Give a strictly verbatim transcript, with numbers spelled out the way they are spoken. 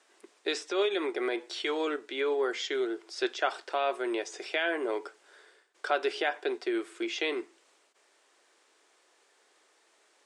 Is dóiglim go mbeidh ceol bio ar siúl sa teach tábhairne sa chearnóg, cad a cheapann tú faoi sin?